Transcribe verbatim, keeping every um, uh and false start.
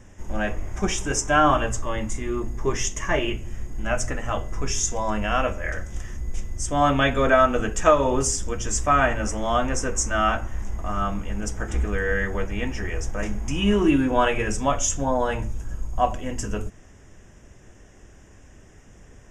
When I push this down, it's going to push tight, and that's going to help push swelling out of there. Swelling might go down to the toes, which is fine as long as it's not um, in this particular area where the injury is. But ideally, we want to get as much swelling up into the